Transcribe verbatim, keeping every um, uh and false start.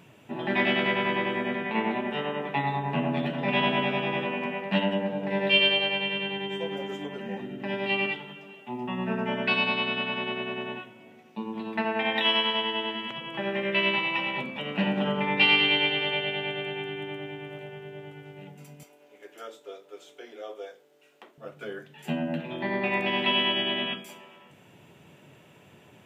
The, the speed of that right there.